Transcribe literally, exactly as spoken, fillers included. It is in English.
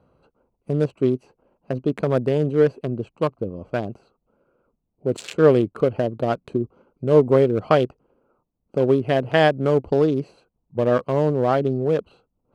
in the streets has become a dangerous and destructive offense, which surely could have got to no greater height though we had had no police but our own riding whips.